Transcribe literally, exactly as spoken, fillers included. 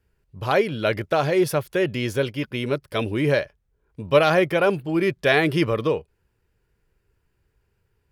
بھائی لگتا ہے اس ہفتے ڈیزل کی قیمت کم ہوئی ہے۔ براہ کرم پوری ٹینک ہی بھر دو۔